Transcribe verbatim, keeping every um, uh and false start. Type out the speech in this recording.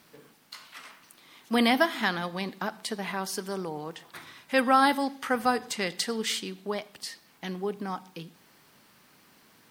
Whenever Hannah went up to the house of the Lord, her rival provoked her till she wept and would not eat.